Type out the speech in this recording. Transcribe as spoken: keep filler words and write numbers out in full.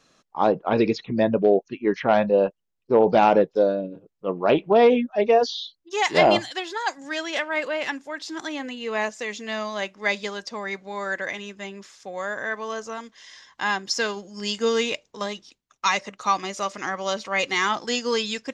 I I think it's commendable that you're trying to go about it the the right way, I guess. Yeah, I Yeah. mean, there's not really a right way. Unfortunately, in the U S, there's no like regulatory board or anything for herbalism. Um, so legally, like I could call myself an herbalist right now. Legally, you could